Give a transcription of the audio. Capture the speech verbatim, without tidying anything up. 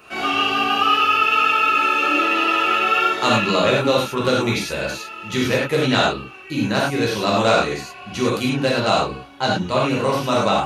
Amb la veu dels protagonistes, Josep Caminal, Ignacio de Solà Morales, Joaquim de Nadal, Antoni Ros Marvà.